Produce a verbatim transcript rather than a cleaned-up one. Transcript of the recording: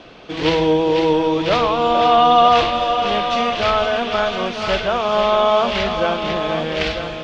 گویا یکی داره منو صدا میزنه